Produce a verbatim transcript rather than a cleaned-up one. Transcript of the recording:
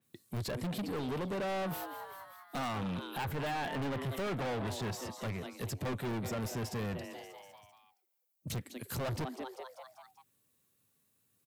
which I think he did a little bit of. Um, after that, and then like the third goal was just like it, it's a poke, it was unassisted. It's like collected.